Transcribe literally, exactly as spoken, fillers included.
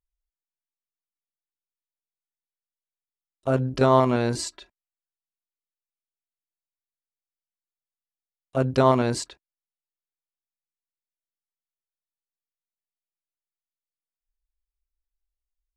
Adonist, Adonist.